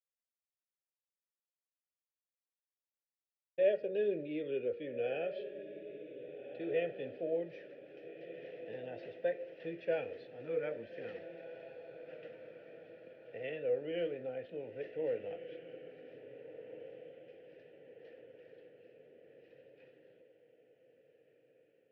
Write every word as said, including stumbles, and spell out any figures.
Afternoon yielded a few knives, two Hampton Forge, and I suspect two Chinas. I know that was China. And a really nice little Victorinox.